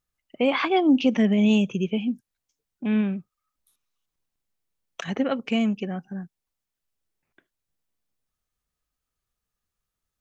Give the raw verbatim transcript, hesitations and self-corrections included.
ايه حاجة من كده بناتي دي، فاهم؟ امم. هتبقى بكام كده مثلا؟